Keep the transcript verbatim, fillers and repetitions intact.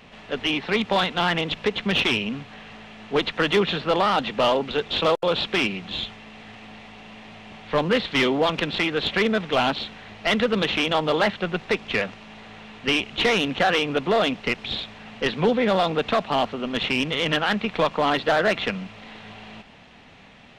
at the three point nine inch pitch machine, which produces the large bulbs at slower speeds. From this view one can see the stream of glass enter the machine on the left of the picture. The chain carrying the blowing tips is moving along the top half of the machine in an anti-clockwise direction.